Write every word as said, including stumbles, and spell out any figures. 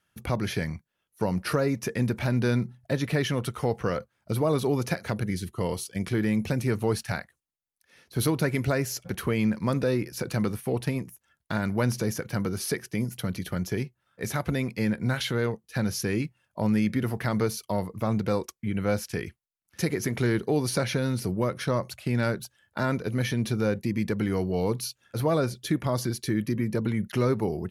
publishing, from trade to independent, educational to corporate, as well as all the tech companies, of course, including plenty of voice tech. So it's all taking place between Monday, September the fourteenth and Wednesday, September the sixteenth, twenty twenty. It's happening in Nashville, Tennessee, on the beautiful campus of Vanderbilt University. Tickets include all the sessions, the workshops, keynotes, and admission to the D B W Awards, as well as two passes to D B W Global, which